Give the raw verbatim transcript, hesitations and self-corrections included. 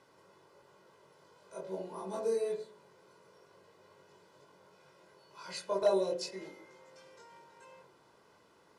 এবং আমাদের হাসপাতাল আছে,